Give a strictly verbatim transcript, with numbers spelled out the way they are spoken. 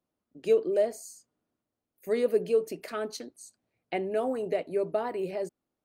guiltless, free of a guilty conscience, and knowing that your body has